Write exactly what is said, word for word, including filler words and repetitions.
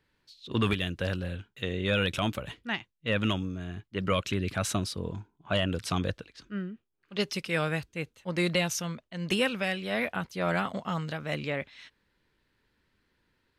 Och då vill jag inte heller eh, göra reklam för det. Nej. Även om eh, det är bra klirr i kassan så har jag ändå ett samvete. Liksom. Mm. Och det tycker jag är vettigt. Och det är ju det som en del väljer att göra och andra väljer